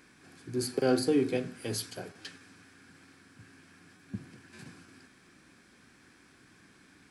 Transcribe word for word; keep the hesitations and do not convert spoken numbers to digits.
So this way also you can extract.